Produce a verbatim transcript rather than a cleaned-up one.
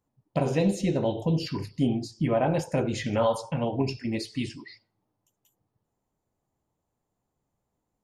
Presència de balcons sortints i baranes tradicionals en alguns primers pisos.